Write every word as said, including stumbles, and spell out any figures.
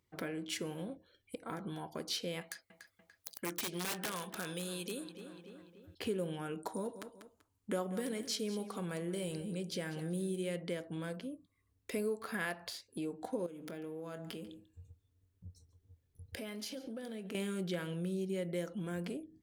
pa lucung i ot moko cik lutic madongo pa miri ki lungol kop dok bene cimo ka maleng me jang miri adek magi pe gukat i okori pa luwotgi. Pen cik bene gengo jang miri adek magi